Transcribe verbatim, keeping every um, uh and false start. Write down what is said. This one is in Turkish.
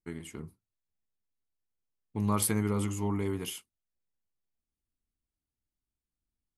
Ve geçiyorum. Bunlar seni birazcık zorlayabilir.